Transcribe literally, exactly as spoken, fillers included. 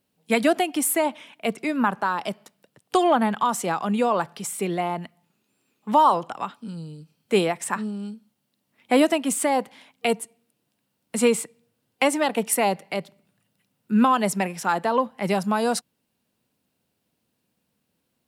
Ja jotenkin se, että ymmärtää, että tollainen asia on jollekin silleen valtava, mm. tiedätkö sä? Mm. Ja jotenkin se, että, että siis esimerkiksi se, että, että mä oon esimerkiksi ajatellut, että jos mä oon joskus